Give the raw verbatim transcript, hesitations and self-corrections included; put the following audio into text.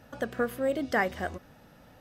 The perforated die cut